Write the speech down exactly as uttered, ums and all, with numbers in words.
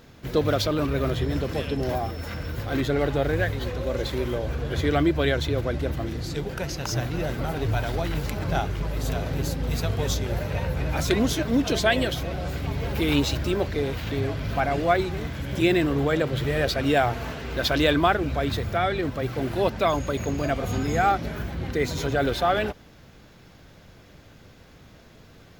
Todo por hacerle un reconocimiento póstumo a, a Luis Alberto Herrera, y me tocó recibirlo, recibirlo a mí, podría haber sido cualquier familia. ¿Se busca esa salida al mar de Paraguay? ¿En qué está esa, esa posibilidad? Hace mucho, muchos años que insistimos que, que Paraguay tiene en Uruguay la posibilidad de la salida, la salida al mar, un país estable, un país con costa, un país con buena profundidad. Ustedes eso ya lo saben.